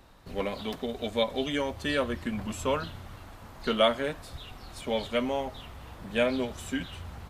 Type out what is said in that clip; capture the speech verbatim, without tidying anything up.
Voilà, donc on, on va orienter avec une boussole, que l'arête soit vraiment bien nord-sud.